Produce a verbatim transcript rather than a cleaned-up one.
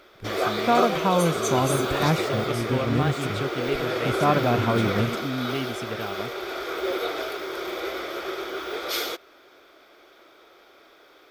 He thought of how his father passionately did ministry. He thought about how he went. Lei desiderava.